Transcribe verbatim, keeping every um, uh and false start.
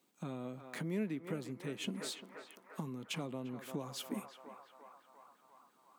uh, community presentations on the Chaldonic philosophy.